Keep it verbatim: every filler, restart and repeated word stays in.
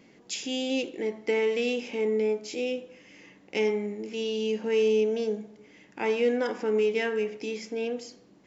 Cheat, Natalie Hennedige and Lee Huei Min are you not familiar with these names